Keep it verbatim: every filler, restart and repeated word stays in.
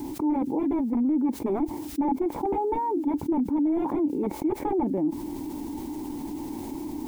अर्डारजों लोगोसे मोनसे समायना गिफ्ट मोनफानायाव आं एसे सोमोदों।